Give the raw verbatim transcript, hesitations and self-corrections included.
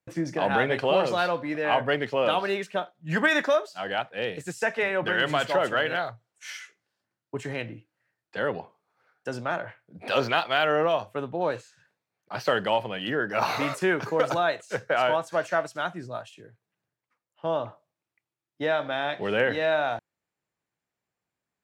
Who's gonna I'll happen. bring the clubs. Porcelain will be there. I'll bring the clubs. Dominique's come. You bring the clubs? I got. Hey, it's the second annual. They're in my truck right now. What's your handy? Terrible. Doesn't matter. Does not matter at all for the boys. I started golfing like a year ago. Me too. Coors Lights, sponsored by Travis Matthews last year. Huh? Yeah, Mac. We're there. Yeah.